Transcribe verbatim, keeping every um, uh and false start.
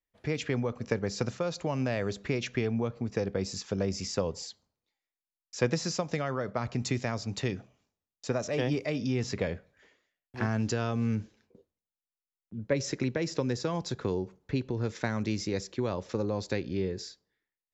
P H P and working with databases. So the first one there is P H P and working with databases for lazy sods. So this is something I wrote back in two thousand two. So that's okay. eight, eight years ago. Mm-hmm. And um, basically based on this article, people have found Easy S Q L for the last eight years.